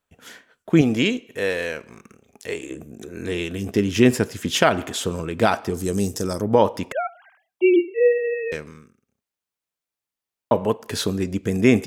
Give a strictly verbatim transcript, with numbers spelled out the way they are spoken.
Quindi ehm, e le, le intelligenze artificiali che sono legate ovviamente alla robotica, ehm, robot che sono dei dipendenti